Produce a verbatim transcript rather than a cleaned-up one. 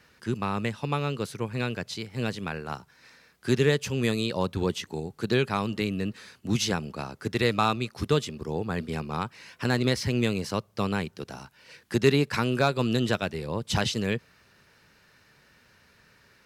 그 마음에 허망한 것으로 행한같이 행하지 말라. 그들의 총명이 어두워지고 그들 가운데 있는 무지함과 그들의 마음이 굳어짐으로 말미암아 하나님의 생명에서 떠나 있도다. 그들이 감각 없는 자가 되어 자신을